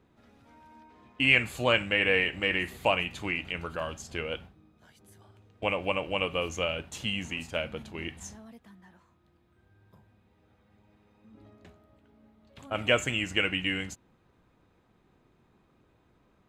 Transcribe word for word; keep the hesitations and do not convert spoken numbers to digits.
Ian Flynn made a made a funny tweet in regards to it. One of one of one of those uh, teasy type of tweets. I'm guessing he's gonna be doing